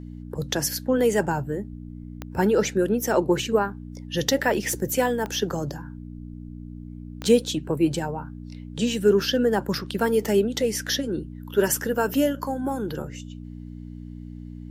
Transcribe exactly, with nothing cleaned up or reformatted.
Podczas wspólnej zabawy pani ośmiornica ogłosiła, że czeka ich specjalna przygoda. Dzieci, powiedziała, dziś wyruszymy na poszukiwanie tajemniczej skrzyni, która skrywa wielką mądrość.